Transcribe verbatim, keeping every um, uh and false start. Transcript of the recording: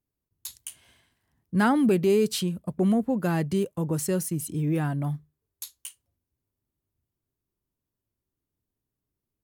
Na mgbede echi, okpomọkụ ga-adị ogo Celsius iri anọ.